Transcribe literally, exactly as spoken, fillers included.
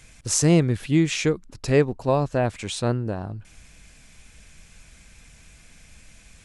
The same if you shook the tablecloth after sundown.